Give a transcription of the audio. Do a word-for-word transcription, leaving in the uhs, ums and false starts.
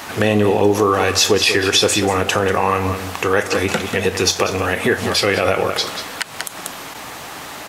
manual override switch here, so if you want to turn it on directly, you can hit this button right here. I'll show you how that works.